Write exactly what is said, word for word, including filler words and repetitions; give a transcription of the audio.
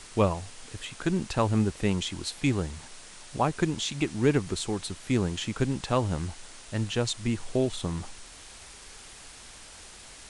Well, if she couldn't tell him the things she was feeling, why couldn't she get rid of the sorts of feelings she couldn't tell him, and just be wholesome?